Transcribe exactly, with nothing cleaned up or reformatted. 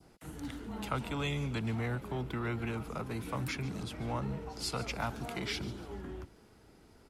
Calculating the numerical derivative of a function is one such application.